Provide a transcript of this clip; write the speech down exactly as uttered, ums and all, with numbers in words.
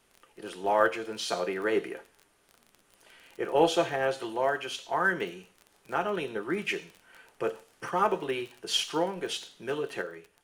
It is larger than Saudi Arabia. It also has the largest army, not only in the region, but probably the strongest military